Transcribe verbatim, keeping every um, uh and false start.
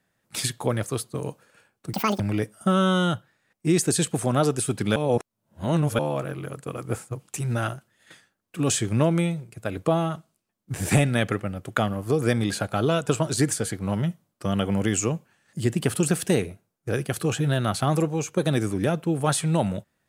Και σηκώνει αυτό το, το κεφάλι και μου λέει «Α, είστε εσείς που φωνάζατε στο τηλέφωνο». Ωραία, λέω τώρα, δεν θα, τι να... Του λέω συγγνώμη και τα λοιπά. Δεν έπρεπε να το κάνω αυτό, δεν μίλησα καλά. Τέλος πάντων, ζήτησα συγγνώμη, το αναγνωρίζω, γιατί και αυτός δεν φταίει. Δηλαδή και αυτός είναι ένας άνθρωπος που έκανε τη δουλειά του βάσει νόμου.